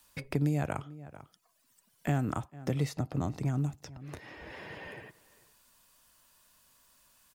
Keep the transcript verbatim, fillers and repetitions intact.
mycket mera än att lyssna på någonting annat.